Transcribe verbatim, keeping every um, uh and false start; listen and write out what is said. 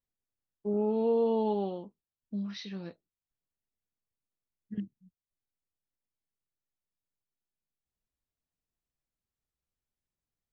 おー、面白い。うん。